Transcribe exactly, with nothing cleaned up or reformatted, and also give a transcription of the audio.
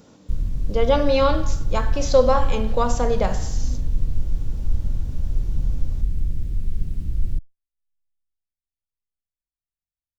Jajangmyeon, Yaki Soba and Quesadillas.